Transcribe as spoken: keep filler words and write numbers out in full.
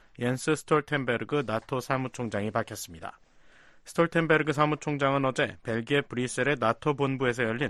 옌스 스톨텐베르그 나토 사무총장이 밝혔습니다. 스톨텐베르그 사무총장은 어제 벨기에 브뤼셀의 나토 본부에서 열린